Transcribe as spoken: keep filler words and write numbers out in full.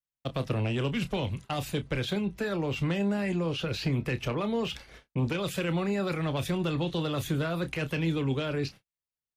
La patrona y el obispo hace presente a los MENA y los sin techo. Hablamos de la ceremonia de renovación del voto de la ciudad que ha tenido lugar